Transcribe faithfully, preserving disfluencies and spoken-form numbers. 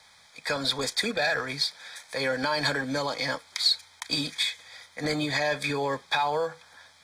It comes with two batteries. They are nine hundred milliamps each. And then you have your power